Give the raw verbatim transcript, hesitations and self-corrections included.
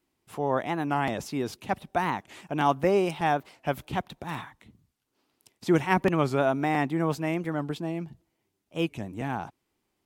for Ananias. He has kept back, and now they have, have kept back. See, what happened was a man, do you know his name? Do you remember his name? Achan, yeah.